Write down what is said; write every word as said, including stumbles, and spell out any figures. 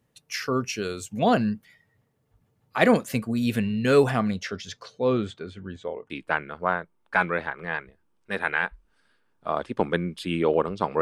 churches, one, I don't think we even know how many churches closed as a result of ตันนะว่าการบริหารงานเนี่ยในฐานะเอ่อที่ผมเป็น ซี อี โอ ทั้งสอง